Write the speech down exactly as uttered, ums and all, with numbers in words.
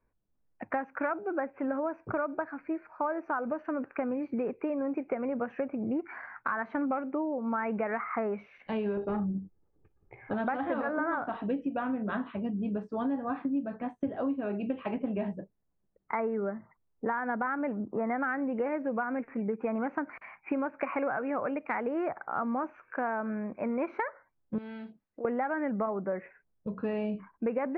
كسكراب، بس اللي هو سكراب خفيف خالص على البشره، ما بتكمليش دقيقتين وانتي بتعملي بشرتك بيه علشان برضو ما يجرحهاش. ايوه فاهمه. انا بس بصراحه ده اللي بكون مع انا صاحبتي بعمل معاها الحاجات دي، بس وانا لوحدي بكسل قوي فبجيب الحاجات الجاهزه. ايوه. لا انا بعمل، يعني انا عندي جاهز وبعمل في البيت. يعني مثلا في ماسك حلو قوي هقولك عليه، آه، ماسك آم، النشا امم. واللبن البودر. اوكي. بجد